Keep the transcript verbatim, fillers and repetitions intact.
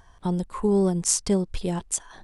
on the cool and still piazza.